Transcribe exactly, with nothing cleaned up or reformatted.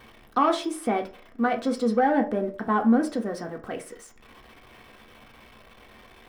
All she said might just as well have been about most of those other places.